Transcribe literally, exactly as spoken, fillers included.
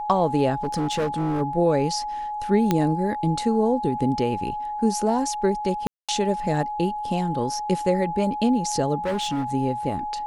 All the Appleton children were boys, three younger and two older than Davy, whose last birthday cake should have had eight candles if there had been any celebration of the event.